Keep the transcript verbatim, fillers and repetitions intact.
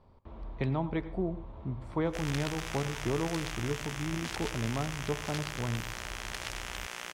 El nombre Q fue acuñado por el teólogo y estudioso bíblico alemán Johannes Wendt.